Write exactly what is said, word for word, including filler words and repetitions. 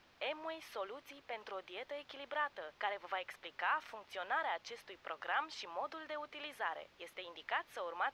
Amway soluții pentru o dietă echilibrată, care vă va explica funcționarea acestui program și modul de utilizare. Este indicat să urmați